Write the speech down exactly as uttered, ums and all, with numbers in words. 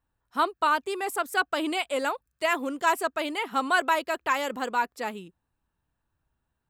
हम पाँतिमे सबसँ पहिने अयलहुँ तेँ हुनकासँ पहिने हमर बाइकक टायर भरबाक चाही।